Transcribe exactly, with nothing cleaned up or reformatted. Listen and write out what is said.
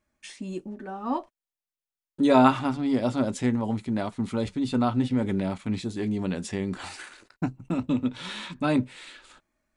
Skiurlaub. Ja, lass mich erstmal erzählen, warum ich genervt bin. Vielleicht bin ich danach nicht mehr genervt, wenn ich das irgendjemandem erzählen kann. Nein,